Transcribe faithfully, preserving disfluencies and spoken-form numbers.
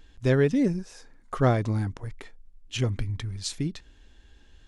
"There it is!" cried Lampwick, jumping to his feet.